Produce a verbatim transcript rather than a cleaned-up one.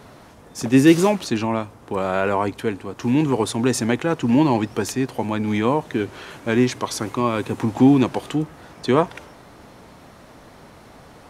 C'est des exemples, ces gens-là, à l'heure actuelle. Toi. Tout le monde veut ressembler à ces mecs-là. Tout le monde a envie de passer trois mois à New York. Euh, allez, je pars cinq ans à Acapulco, n'importe où. Tu vois?